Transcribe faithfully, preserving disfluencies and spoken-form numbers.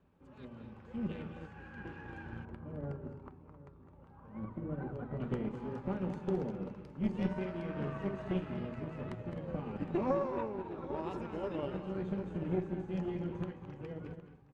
Final score, U C San Diego sixteen, five. Oh, that's a good one. Congratulations to U C San Diego Tech.